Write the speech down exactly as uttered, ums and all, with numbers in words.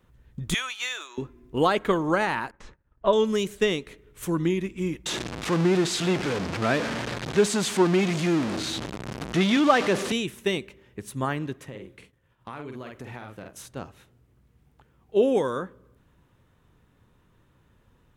Do you, like a rat, only think, for me to eat, for me to sleep in, right? This is for me to use. Do you, like a thief, think, it's mine to take? I would like to have that stuff. Or